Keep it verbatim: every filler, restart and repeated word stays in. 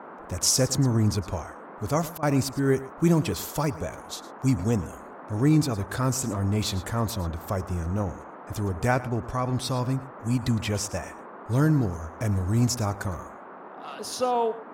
that sets Marines apart. With our fighting spirit, we don't just fight battles, we win them. Marines are the constant our nation counts on to fight the unknown. And through adaptable problem solving, we do just that. Learn more at marines dot com. Uh, so...